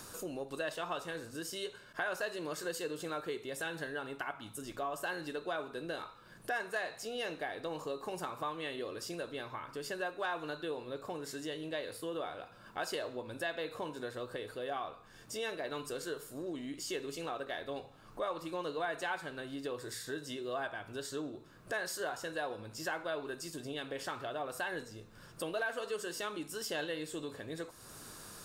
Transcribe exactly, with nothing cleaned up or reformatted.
附魔不再消耗天使之息，还有赛季模式的亵渎辛劳可以叠三成，让你打比自己高三十级的怪物等等啊。但在经验改动和控场方面有了新的变化，就现在怪物呢对我们的控制时间应该也缩短了，而且我们在被控制的时候可以喝药了。经验改动则是服务于亵渎辛劳的改动，怪物提供的额外加成呢依旧是十级额外 百分之十五， 但是啊现在我们击杀怪物的基础经验被上调到了三十级。总的来说就是相比之前练习速度肯定是